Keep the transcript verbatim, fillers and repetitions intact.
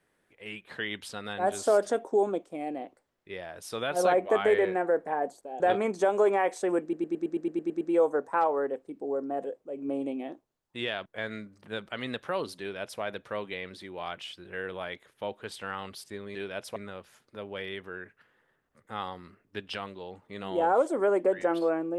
eight creeps and then That's just... such a cool mechanic. Yeah, so that's I like, like that they didn't never patch that. That means jungling actually would be be, be, be, be, be, be, be overpowered if people were meta, like maining it. Yeah, and the I mean the pros do. That's why the pro games you watch, they're like focused around stealing. That's when the the wave or um the jungle, you know. Yeah, I was a really good creeps. jungler in League.